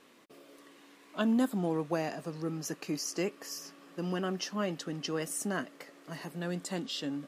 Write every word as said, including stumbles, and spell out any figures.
I'm never more aware of a room's acoustics than when I'm trying to enjoy a snack I have no intention